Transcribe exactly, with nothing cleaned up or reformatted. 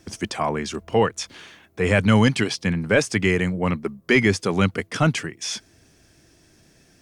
with Vitali's reports. They had no interest in investigating one of the biggest Olympic countries.